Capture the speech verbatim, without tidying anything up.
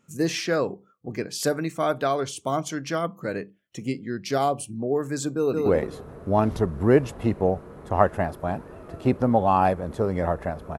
this show will get a seventy-five dollars sponsored job credit to get your jobs more visibility. Ways. One, to bridge people to heart transplant, to keep them alive until they get heart transplant.